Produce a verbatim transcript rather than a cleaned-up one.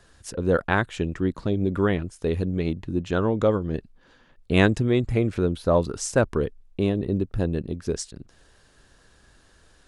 of their action to reclaim the grants they had made to the general government and to maintain for themselves a separate and independent existence.